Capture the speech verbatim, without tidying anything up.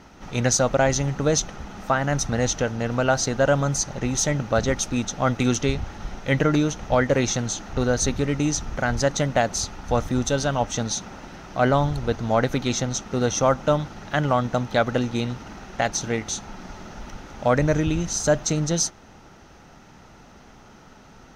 In a surprising twist, Finance Minister Nirmala Sitharaman's recent budget speech on Tuesday introduced alterations to the securities transaction tax for futures and options, along with modifications to the short-term and long-term capital gain tax rates. Ordinarily, such changes